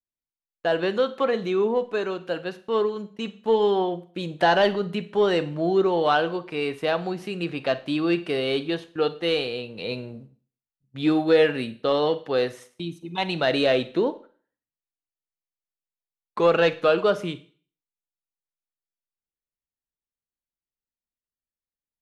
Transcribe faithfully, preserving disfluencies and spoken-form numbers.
Tal vez no por el dibujo, pero tal vez por un tipo, pintar algún tipo de muro o algo que sea muy significativo y que de ello explote en, en viewer y todo, pues sí, sí me animaría. ¿Y tú? Correcto, algo así.